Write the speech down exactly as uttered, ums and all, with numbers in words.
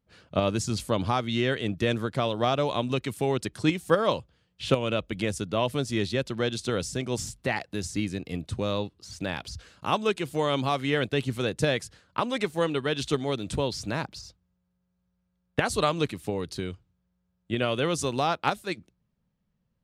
Uh, this is from Javier in Denver, Colorado. I'm looking forward to Cleve Ferrell showing up against the Dolphins. He has yet to register a single stat this season in twelve snaps. I'm looking for him, Javier, and thank you for that text. I'm looking for him to register more than twelve snaps. That's what I'm looking forward to. You know, there was a lot. I think